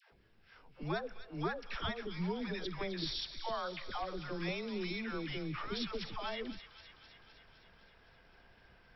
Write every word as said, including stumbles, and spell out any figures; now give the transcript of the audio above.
What, what kind of movement is going to spark out of the main leader being crucified?